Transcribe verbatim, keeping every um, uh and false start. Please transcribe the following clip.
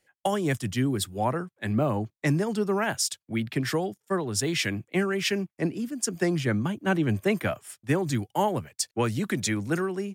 All you have to do is water and mow, and they'll do the rest. Weed control, fertilization, aeration, and even some things you might not even think of. They'll do all of it, while you can do literally